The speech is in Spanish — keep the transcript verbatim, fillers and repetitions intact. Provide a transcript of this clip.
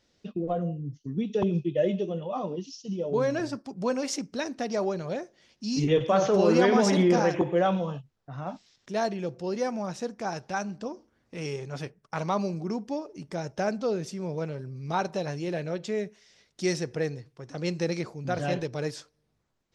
jugar un fulbito y un picadito con los vagos, eso sería bueno. Bueno, eso, bueno, ese plan estaría bueno, ¿eh? Y, y de paso volvemos y cada... recuperamos. Ajá. Claro, y lo podríamos hacer cada tanto, eh, no sé, armamos un grupo y cada tanto decimos, bueno, el martes a las diez de la noche, ¿quién se prende? Pues también tenés que juntar ya. gente para eso.